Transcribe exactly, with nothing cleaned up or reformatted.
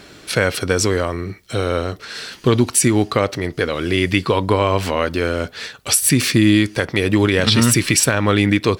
felfedez olyan ö, produkciókat, mint például Lady Gaga, vagy ö, a sci-fi, tehát mi egy óriási uh-huh. sci-fi számmal indított,